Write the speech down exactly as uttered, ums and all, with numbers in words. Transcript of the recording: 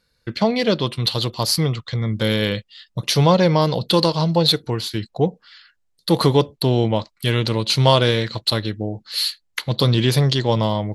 평일에도 좀 자주 봤으면 좋겠는데, 막 주말에만 어쩌다가 한 번씩 볼 수 있고, 또 그것도 막 예를 들어 주말에 갑자기 뭐 어떤 일이 생기거나 뭐